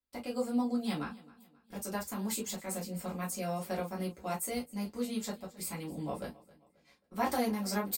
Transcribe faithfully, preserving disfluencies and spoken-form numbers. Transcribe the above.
Takiego wymogu nie ma. Pracodawca musi przekazać informacje o oferowanej płacy najpóźniej przed podpisaniem umowy. Warto jednak zrobić